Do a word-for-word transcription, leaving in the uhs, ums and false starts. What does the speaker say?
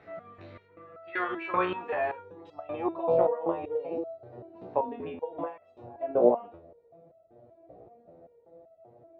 Here I'm showing that my new customer I made from the Vivo Max M one.